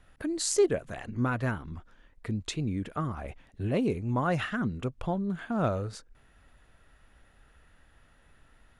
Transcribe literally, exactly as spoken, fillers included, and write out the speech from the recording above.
Consider then, madame, continued I, laying my hand upon hers.